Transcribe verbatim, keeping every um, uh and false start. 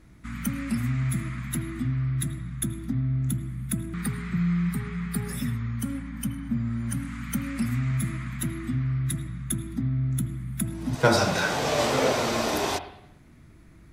감사합니다.